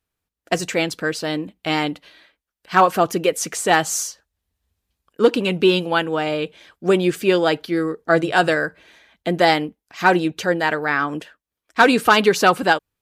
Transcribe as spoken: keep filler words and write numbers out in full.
as a trans person and how it felt to get success looking and being one way when you feel like you are the other. And then how do you turn that around? How do you find yourself without